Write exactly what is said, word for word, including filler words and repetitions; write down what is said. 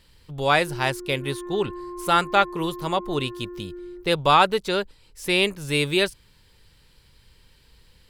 ब्वायज़ higher secondary school, Santa cruise थमां पूरी कीती ते बाद इच सेंट ज़ेवियर्स